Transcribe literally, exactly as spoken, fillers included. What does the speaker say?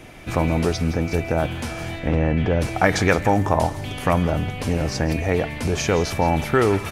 phone numbers and things like that. And uh, I actually got a phone call from them, you know, saying, hey, this show has fallen through.